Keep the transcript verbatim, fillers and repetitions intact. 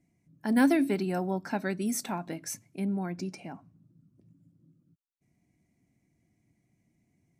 Another video will cover these topics in more detail.